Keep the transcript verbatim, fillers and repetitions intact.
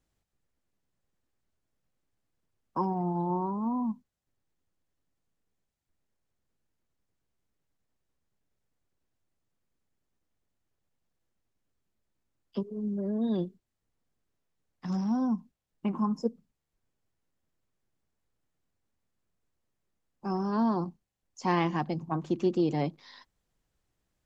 อ๋ออืมอ๋อเป็นความคิดอ๋อใช่ค่ะเป็นความคิดที่ดีเลย